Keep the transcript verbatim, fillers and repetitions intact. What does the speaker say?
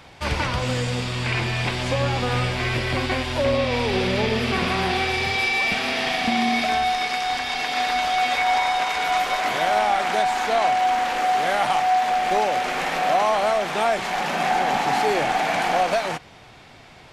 So, yeah, cool. Oh, that was nice. Nice to see you. Oh, that was